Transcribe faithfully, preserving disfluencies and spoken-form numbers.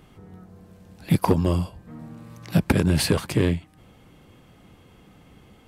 les Comores, la Péninsule,